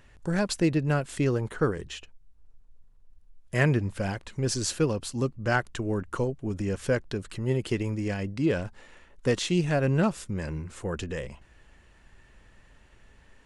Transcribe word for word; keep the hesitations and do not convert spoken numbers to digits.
Perhaps they did not feel encouraged. And, in fact, Missus Phillips looked back toward Cope with the effect of communicating the idea that she had enough men for today.